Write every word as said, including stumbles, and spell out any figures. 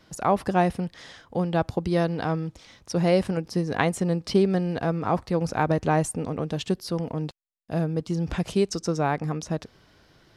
das aufgreifen und da probieren ähm, zu helfen und zu diesen einzelnen Themen ähm, Aufklärungsarbeit leisten und Unterstützung. Und äh, mit diesem Paket sozusagen haben es halt